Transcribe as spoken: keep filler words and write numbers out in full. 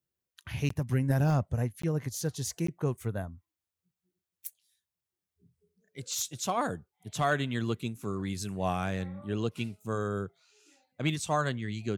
I hate to bring that up, but I feel like it's such a scapegoat for them. It's it's hard. It's hard, and you're looking for a reason why, and you're looking for. I mean, it's hard on your ego